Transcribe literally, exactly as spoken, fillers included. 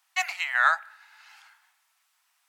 in here.